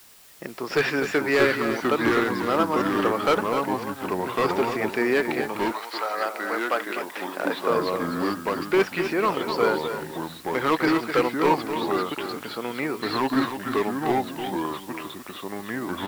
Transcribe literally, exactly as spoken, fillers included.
Entonces ese día como tal no hacemos nada más que trabajar, hasta el siguiente día que nos vamos a dar un buen banquete a Estados Unidos. ¿Ustedes qué hicieron? O sea, mejor que se juntaron todos por los escuchos que son unidos. Mejor que se juntaron todos por los escuchos que son unidos.